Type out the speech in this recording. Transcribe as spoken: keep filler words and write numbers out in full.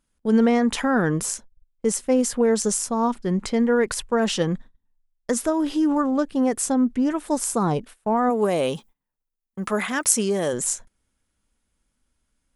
When the man turns, his face wears a soft and tender expression, as though he were looking at some beautiful sight far away, and perhaps he is.